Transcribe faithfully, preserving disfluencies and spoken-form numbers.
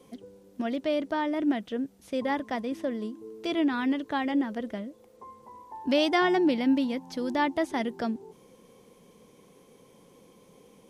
மொழிபெயர்ப்பாளர் மற்றும் சிறார் கதை சொல்லி திரு நாணர்காடன் அவர்கள் வேதாளம் விளம்பிய சூதாட்ட சருக்கம்.